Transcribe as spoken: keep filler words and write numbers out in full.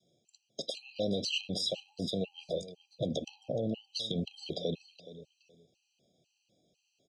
and the